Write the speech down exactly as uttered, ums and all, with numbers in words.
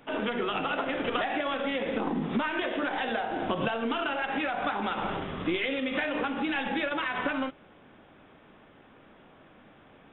لك يا وزير ما عملش ولا حلة. طب للمرة الأخيرة بفهمك دي عيني مئتين وخمسين ألف ليرة معك